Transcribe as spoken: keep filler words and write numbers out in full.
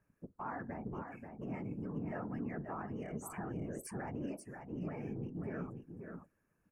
are ready, are ready, and you'll know when your body is telling you it's ready, it's ready, when you're, you're